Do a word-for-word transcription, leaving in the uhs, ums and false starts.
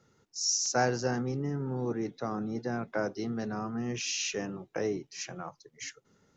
سرزمین موریتانی در قدیم به نام شنقیط شناخته میشد.